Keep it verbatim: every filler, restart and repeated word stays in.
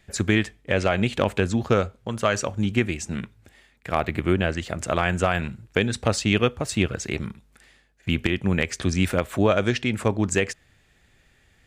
Zu Bild, er sei nicht auf der Suche und sei es auch nie gewesen. Gerade gewöhne er sich ans Alleinsein. Wenn es passiere, passiere es eben. Wie Bild nun exklusiv erfuhr, erwischte ihn vor gut sechs